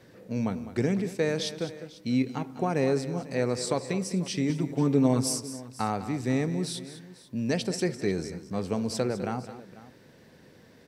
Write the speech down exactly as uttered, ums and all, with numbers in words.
uma grande festa, e a Quaresma, ela só tem sentido quando nós a vivemos nesta certeza. Nós vamos celebrar